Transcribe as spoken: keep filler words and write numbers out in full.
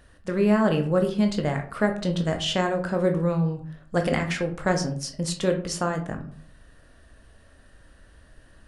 The reality of what he hinted at crept into that shadow-covered room like an actual presence and stood beside them.